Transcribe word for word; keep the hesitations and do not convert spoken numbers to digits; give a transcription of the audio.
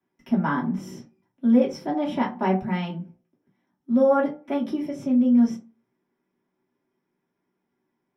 commands. Let's finish up by praying. Lord, thank you for sending your